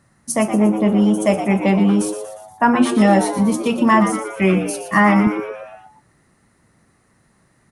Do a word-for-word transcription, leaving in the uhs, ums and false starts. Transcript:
secretaries, secretaries, commissioners, district magistrates, and